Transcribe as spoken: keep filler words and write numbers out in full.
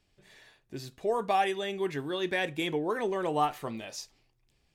This is poor body language, a really bad game, but we're going to learn a lot from this.